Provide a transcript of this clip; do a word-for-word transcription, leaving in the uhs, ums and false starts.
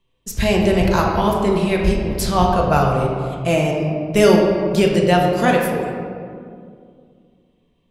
This pandemic, I often hear people talk about it and they'll give the devil credit for it.